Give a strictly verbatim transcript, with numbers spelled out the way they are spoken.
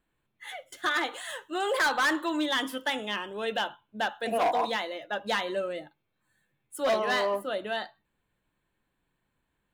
ใช่มึงแถวบ้านกูมีร้านชุดแต่งงานเว้ยแบบแบบเป็นสตูใหญ่เลยแบบใหญ่เลยอ่ะสวยด้วยสวยด้วย